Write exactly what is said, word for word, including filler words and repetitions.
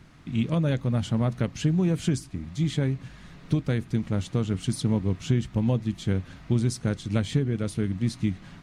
I ona jako nasza matka przyjmuje wszystkich. Dzisiaj tutaj w tym klasztorze wszyscy mogą przyjść, pomodlić się, uzyskać dla siebie, dla swoich bliskich